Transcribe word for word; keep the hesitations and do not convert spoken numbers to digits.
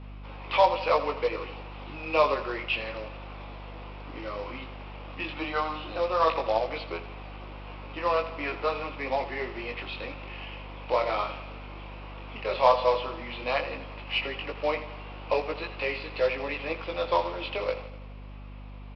Thomas Elwood Bailey, another great channel. You know, he, his videos, you know, they're not the longest, but you don't have to be, it doesn't have to be a long video to be interesting. But uh, he does hot sauce reviews and that, and straight to the point, opens it, tastes it, tells you what he thinks, and that's all there is to it.